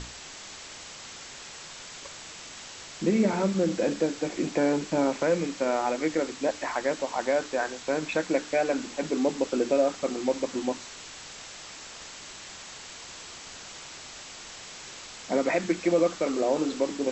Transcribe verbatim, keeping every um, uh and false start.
ليه يا عم؟ انت انت انت انت, انت فاهم؟ انت على فكره بتنقي حاجات وحاجات، يعني فاهم؟ شكلك فعلا بتحب المطبخ الايطالي اكتر من المطبخ المصري. انا بحب الكبد اكتر من القوانص برضو.